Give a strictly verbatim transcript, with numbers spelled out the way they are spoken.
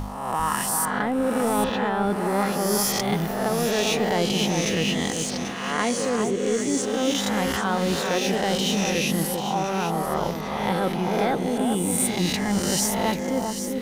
I'm Libby Rothschild, your host and fellow registered dietitian nutritionist. I serve as a business coach to my colleagues, registered dietitian nutritionists all around the world. I help you get leads and turn perspectives